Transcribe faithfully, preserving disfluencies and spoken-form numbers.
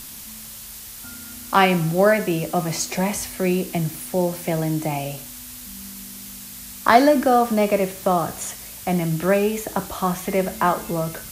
I am worthy of a stress-free and fulfilling day. I let go of negative thoughts and embrace a positive outlook